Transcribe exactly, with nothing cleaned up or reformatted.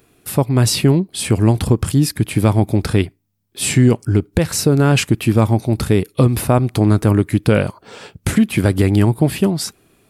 Formation sur l'entreprise que tu vas rencontrer, sur le personnage que tu vas rencontrer, homme-femme, ton interlocuteur. Plus tu vas gagner en confiance.